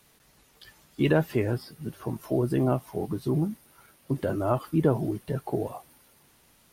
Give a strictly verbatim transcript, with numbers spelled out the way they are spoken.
Jeder Vers wird vom Vorsänger vorgesungen und danach wiederholt der Chor.